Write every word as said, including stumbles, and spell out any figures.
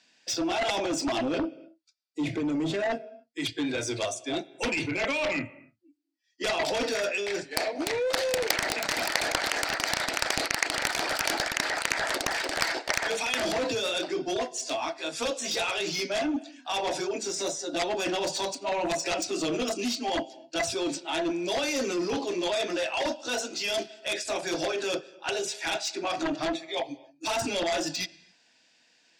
So, mein Name ist Manuel. Ich bin der Michael. Ich bin der Sebastian. Und ich bin der Gordon. Ja, heute ist... Ja, wir feiern heute äh, Geburtstag, äh, vierzig Jahre He-Man, aber für uns ist das darüber hinaus trotzdem auch noch was ganz Besonderes. Nicht nur, dass wir uns in einem neuen Look und neuem Layout präsentieren, extra für heute alles fertig gemacht und haben natürlich auch passenderweise die